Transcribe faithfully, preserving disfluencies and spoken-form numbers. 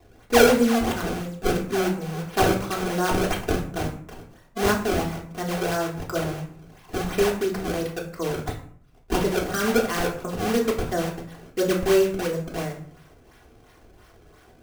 Building time is the breathing fell upon the labyrinth and bent, nothing less than a round gun, and three feet away from port. It was handed out from under the tilt with a brief will of men.